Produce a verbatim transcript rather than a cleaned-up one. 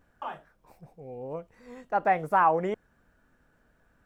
โอ้โหจะแต่งเสาร์นี้